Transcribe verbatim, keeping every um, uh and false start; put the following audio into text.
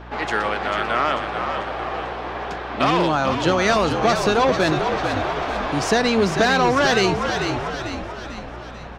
Get your early no, no, no. Meanwhile, oh. Joey Ellis busted open. He said he was battle ready.